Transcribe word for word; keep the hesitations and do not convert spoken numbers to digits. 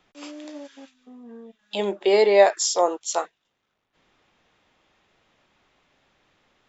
империя солнца